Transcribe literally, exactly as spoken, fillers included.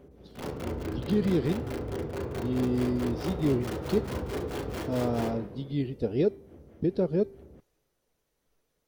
Digeriñ rin, e zidiorin ket, ha digerit a reot, petra a reot ?